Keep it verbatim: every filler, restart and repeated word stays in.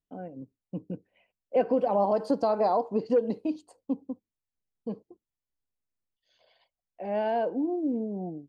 Nein. Ja gut, aber heutzutage auch wieder nicht. Äh, uh.